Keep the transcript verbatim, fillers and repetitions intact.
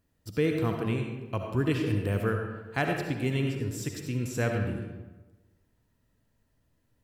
The Bay Company, a British endeavour, had its beginnings in sixteen seventy.